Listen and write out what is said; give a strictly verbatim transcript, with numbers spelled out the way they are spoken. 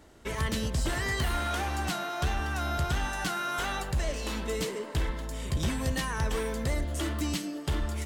I need your love, baby. You and I were meant to be.